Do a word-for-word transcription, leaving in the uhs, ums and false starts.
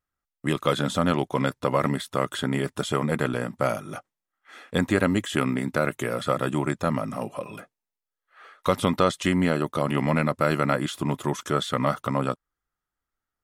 Vilkaisen sanelukonetta varmistaakseni, että se on edelleen päällä. En tiedä, miksi on niin tärkeää saada juuri tämä nauhalle. Katson taas Jimmyä, joka on jo monena päivänä istunut ruskeassa nahkanojassa.